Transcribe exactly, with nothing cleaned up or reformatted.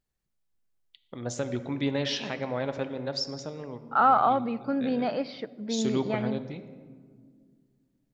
مثلا بيكون بيناقش حاجة معينة في علم النفس مثلا اه اه بيكون بيناقش بي السلوك والحاجات يعني دي.